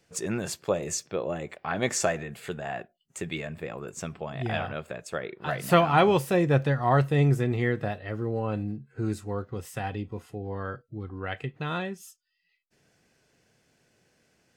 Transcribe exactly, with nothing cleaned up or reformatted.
it's in this place, but like I'm excited for that to be unveiled at some point. Yeah. I don't know if that's right right so now. So I will say that there are things in here that everyone who's worked with Sadie before would recognize.